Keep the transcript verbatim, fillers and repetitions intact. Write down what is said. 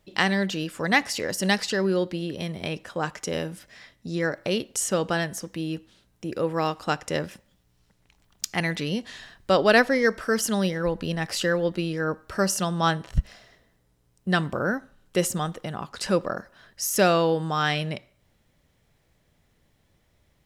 energy for next year. So next year we will be in a collective year eight. So abundance will be the overall collective energy. But whatever your personal year will be next year will be your personal month number this month in October. So mine